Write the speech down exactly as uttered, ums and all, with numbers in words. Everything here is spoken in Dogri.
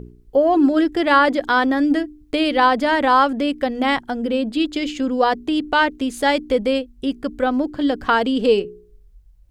ओह् मुल्क राज आनंद ते राजा राव दे कन्नै अंग्रेजी च शुरुआती भारती साहित्य दे इक प्रमुख लखारी हे।